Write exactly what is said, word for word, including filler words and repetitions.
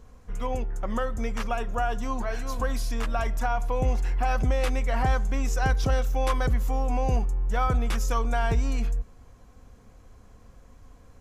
I murk niggas like Ryu, Ryu. Spray shit like typhoons. Half man nigga, half beast. I transform every full moon. Y'all niggas so naive.